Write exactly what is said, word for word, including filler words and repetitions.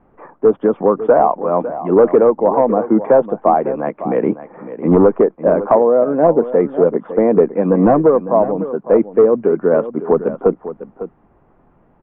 this just works out. Well, you look at Oklahoma, who testified in that committee, and you look at uh, Colorado and other states who have expanded, and the number of problems that they failed to address before they put